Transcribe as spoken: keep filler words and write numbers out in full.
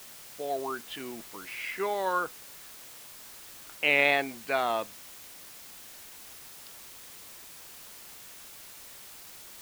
forward to for sure. And uh,